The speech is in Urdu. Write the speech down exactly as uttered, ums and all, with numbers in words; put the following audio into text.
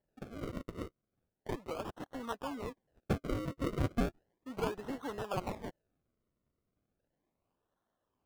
اس وقت سہمتوں میں جلد ہی ہونے والا ہے۔